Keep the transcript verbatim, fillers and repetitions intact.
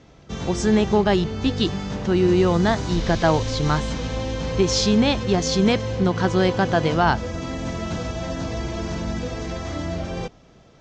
オス猫がいっぴきというような言い方をします。で、死ねや死ねの数え方では、